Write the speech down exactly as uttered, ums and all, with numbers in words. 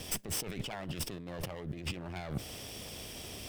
specific challenges to the North, how it would be if you don't have